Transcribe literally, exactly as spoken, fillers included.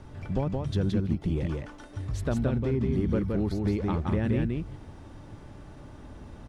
ਬਹੁਤ ਜਲਦੀ ਕੀਤੀ ਹੈ। ਸਤੰਬਰ ਦੇ ਲੇਬਰ ਫੋਰਸ ਦੇ ਆંકੜਿਆਂ ਨੇ